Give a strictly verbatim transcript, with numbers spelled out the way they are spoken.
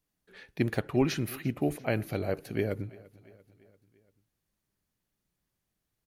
dem katholischen Friedhof einverleibt werden.